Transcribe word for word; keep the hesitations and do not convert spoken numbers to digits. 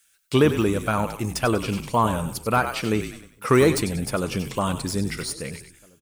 glibly about intelligent clients, but actually creating an intelligent client is interesting.